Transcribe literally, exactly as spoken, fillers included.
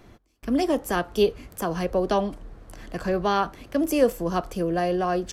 咁呢個集結就係暴動。嗱，佢話咁只要符合條例內